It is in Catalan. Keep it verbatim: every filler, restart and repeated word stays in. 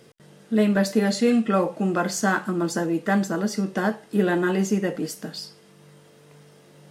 La investigació inclou conversar amb els habitants de la ciutat i l'anàlisi de pistes.